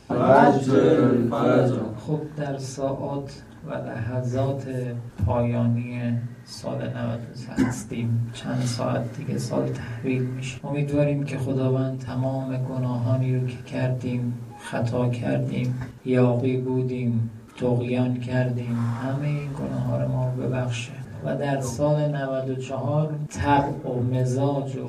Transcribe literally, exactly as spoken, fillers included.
خب در ساعات و لحظات پایانی سال نود و سه هستیم. چند ساعت دیگه سال تحویل میشه. امیدواریم که خداوند تمام گناهانی رو که کردیم، خطا کردیم، یاغی بودیم، طغیان کردیم، همه این گناه ها رو ما ببخشه و در سال نود و چهار طبع و مزاج و